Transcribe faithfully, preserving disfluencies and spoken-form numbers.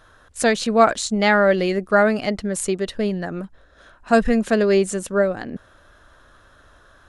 So she watched narrowly the growing intimacy between them, hoping for Louise's ruin.